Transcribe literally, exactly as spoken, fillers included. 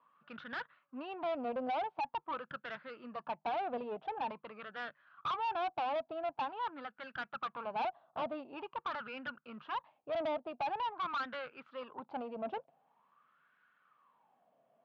நீண்ட நெடுங்கால சட்டப்போருக்கு பிறகு இந்த கட்டாய வெளியேற்றம் நடைபெறுகிறது. அமோன பாலத்தீன தனியார் நிலத்தில் கட்டப்பட்டுள்ளதால் அது இடிக்கப்பட வேண்டும் என்ற இரண்டாயிரத்தி பதினான்காம் ஆண்டு இஸ்ரேல் உச்ச நீதிமன்றம்